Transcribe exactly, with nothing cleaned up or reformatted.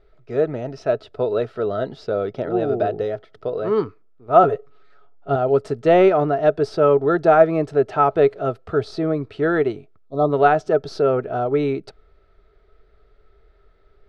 Good, man. Just had Chipotle for lunch, so you can't really Ooh. have a bad day after Chipotle. Mm, love it. Uh, well, today on the episode, we're diving into the topic of pursuing purity. And on the last episode, uh, we... T-